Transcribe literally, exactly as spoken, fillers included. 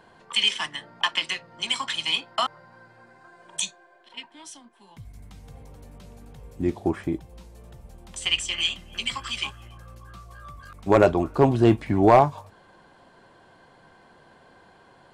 Téléphone. Appel de numéro privé. Oh. dix. Réponse en cours. Décrocher. Sélectionner numéro privé. Voilà, donc comme vous avez pu voir,